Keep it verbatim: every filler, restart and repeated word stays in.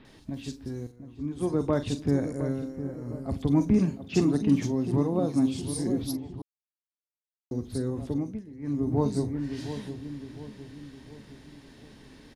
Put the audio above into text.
Значить, внизу ви бачите автомобіль. Чим закінчувалась боротьба? Значить, цей автомобіль він вивозив